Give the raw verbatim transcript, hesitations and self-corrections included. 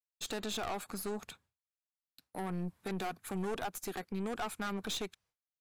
städtische aufgesucht und bin dort vom Notarzt direkt in die Notaufnahme geschickt